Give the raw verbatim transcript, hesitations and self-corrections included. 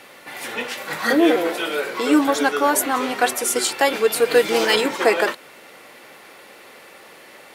Ну, ее можно классно, мне кажется, сочетать будет с вот той длинной юбкой,